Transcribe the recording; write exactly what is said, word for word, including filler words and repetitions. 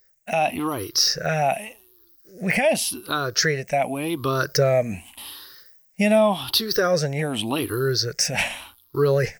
Uh, you're right. Uh, we kind of uh, treat it that way, but, um, you know, two thousand years later, is it really